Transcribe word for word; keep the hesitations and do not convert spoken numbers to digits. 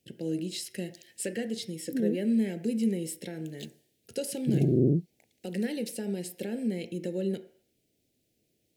антропологическое, загадочное и сокровенное, обыденное и странное. Кто со мной? Погнали в самое странное и довольно